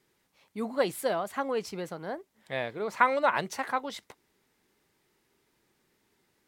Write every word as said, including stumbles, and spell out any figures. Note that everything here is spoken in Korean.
요구가 있어요. 상우의 집에서는. 예, 그리고 상우는 안착하고 싶어